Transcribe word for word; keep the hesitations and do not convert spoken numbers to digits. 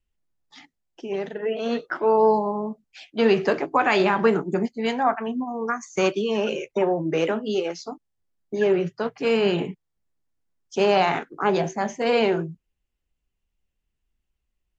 Qué rico. Yo he visto que por allá, bueno, yo me estoy viendo ahora mismo una serie de bomberos y eso, y he visto que, que allá se hace